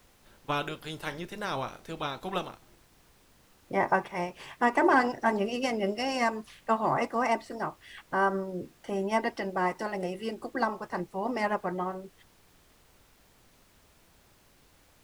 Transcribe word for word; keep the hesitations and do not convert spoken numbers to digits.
và được hình thành như thế nào ạ, thưa bà Cúc Lâm ạ? Dạ, ok. À, cảm ơn à, những ý những cái um, câu hỏi của em Xuân Ngọc. Um, thì như em đã trình bày, tôi là nghị viên Cúc Lâm của thành phố Maribyrnong,